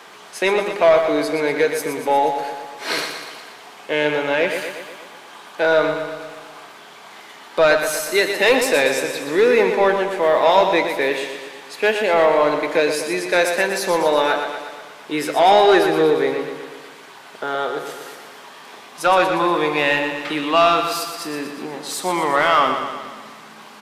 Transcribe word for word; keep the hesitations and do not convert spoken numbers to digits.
Same with the Pacu, he's going to get some bulk and a knife. Um, but yeah, tank size, it's really important for all big fish, especially Arowana, because these guys tend to swim a lot. He's always moving. Uh, he's always moving and he loves to, you know, swim around.